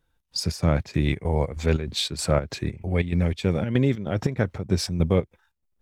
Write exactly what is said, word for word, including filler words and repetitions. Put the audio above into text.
society or a village society where you know each other. I mean, even I think I put this in the book.